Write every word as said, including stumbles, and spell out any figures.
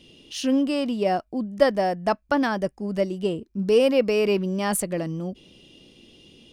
ಶೃಂಗೇರಿಯ ಉದ್ದದ ದಪ್ಪನಾದ ಕೂದಲಿಗೆ ಬೇರೆ ಬೇರೆ ವಿನ್ಯಾಸಗಳನ್ನು